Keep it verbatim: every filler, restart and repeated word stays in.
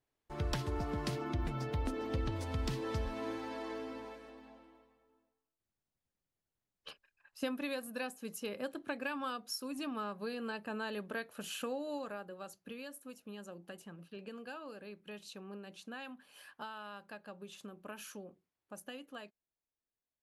Всем привет, здравствуйте. Это программа «Обсудим», а вы на канале Breakfast Show. Рада вас приветствовать. Меня зовут Татьяна Фельгенгауэр. И прежде чем мы начинаем, как обычно, прошу поставить лайк